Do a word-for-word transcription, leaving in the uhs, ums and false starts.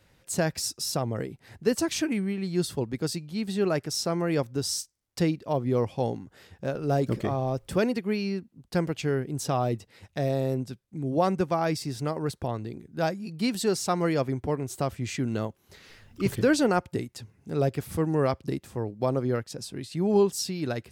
text summary. That's actually really useful because it gives you like a summary of the state of your home, uh, like okay. uh, twenty degree temperature inside and one device is not responding. That it gives you a summary of important stuff you should know. If okay. there's an update, like a firmware update for one of your accessories, you will see like